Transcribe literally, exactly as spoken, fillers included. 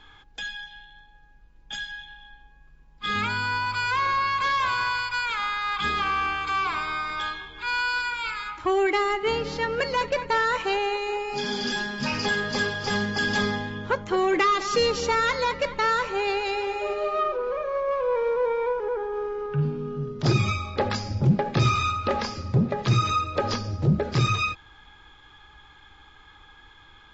थोड़ा रेशम लगता है, हो थोड़ा शीशा लगता है,